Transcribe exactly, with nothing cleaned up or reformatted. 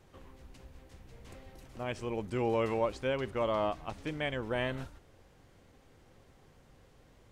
Nice little dual Overwatch there. We've got a, a Thin Man who ran